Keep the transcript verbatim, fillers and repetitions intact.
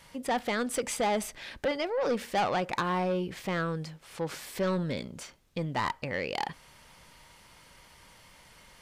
I found success, but it never really felt like I found fulfillment in that area.